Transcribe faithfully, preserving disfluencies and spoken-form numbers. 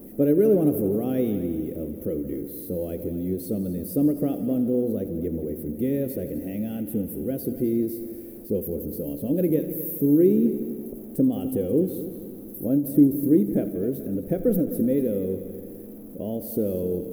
But I really want a variety of produce, so I can use some of these summer crop bundles, I can give them away for gifts, I can hang on to them for recipes, so forth and so on. So I'm going to get three tomatoes, one, two, three peppers, and the peppers and the tomato also